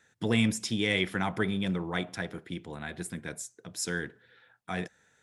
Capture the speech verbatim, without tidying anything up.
blames T A for not bringing in the right type of people, and I just think that's absurd. I